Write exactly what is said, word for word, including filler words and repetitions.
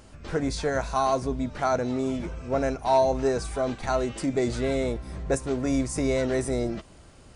Pretty sure Haas will be proud of me running all this from Cali to Beijing. Best believe C N Racing